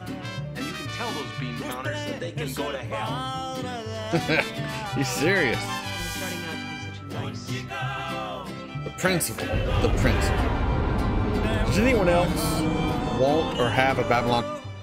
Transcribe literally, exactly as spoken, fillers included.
And you can tell those bean counters that they can go to hell. He's serious. Starting out to be such a nice... The principle. The principle. Does anyone else want or have a Babylon